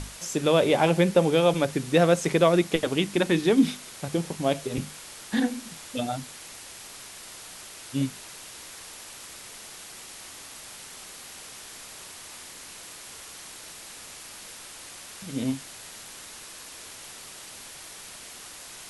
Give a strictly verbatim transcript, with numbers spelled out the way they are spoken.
بس اللي هو ايه، عارف انت مجرد ما تديها بس كده عقد الكبريت كده في الجيم هتنفخ معاك تاني. ف- مم. مم.